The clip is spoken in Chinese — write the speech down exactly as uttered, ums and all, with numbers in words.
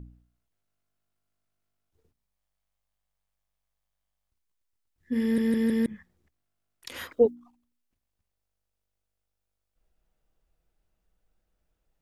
嗯，我